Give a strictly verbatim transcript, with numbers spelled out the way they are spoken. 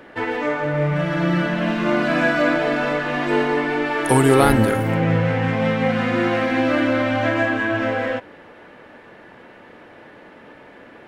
Audiolando.